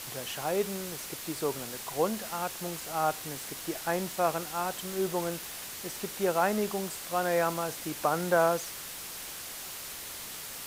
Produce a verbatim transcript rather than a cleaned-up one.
unterscheiden. Es gibt die sogenannten Grundatmungsarten, es gibt die einfachen Atemübungen, es gibt die Reinigungspranayamas, die Bandhas.